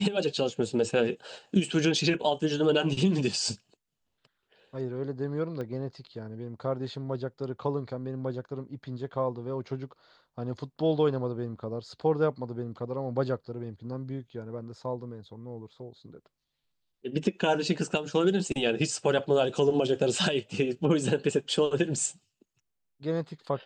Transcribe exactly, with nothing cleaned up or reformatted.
Niye bacak çalışmıyorsun mesela? Üst vücudun şişirip alt vücudun önemli değil mi diyorsun? Hayır öyle demiyorum da genetik yani. Benim kardeşim bacakları kalınken benim bacaklarım ipince kaldı ve o çocuk hani futbolda oynamadı benim kadar, spor da yapmadı benim kadar ama bacakları benimkinden büyük yani. Ben de saldım en son ne olursa olsun dedim. E, Bir tık kardeşi kıskanmış olabilir misin yani? Hiç spor yapmadan kalın bacaklara sahip değil. Bu yüzden pes etmiş olabilir misin? Genetik